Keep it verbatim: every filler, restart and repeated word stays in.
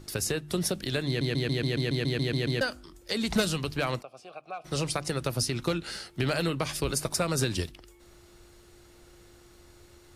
فساد تنسب الى اللي تنجم بالطبيعه من التفاصيل، خاطر نعرف تنجمش تعطينا التفاصيل الكل بما انه البحث والاستقصاء مازال جاري.